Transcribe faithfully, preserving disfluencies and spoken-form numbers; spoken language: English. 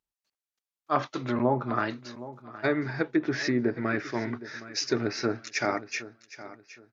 After the long night, I'm happy to see that my phone still has a charge.